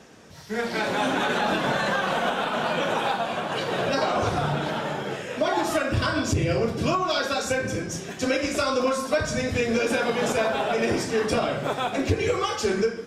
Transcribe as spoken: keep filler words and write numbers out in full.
My good friend Hans here would pluralise that sentence to make it sound the most threatening thing that has ever been said in the history of time. And can you imagine that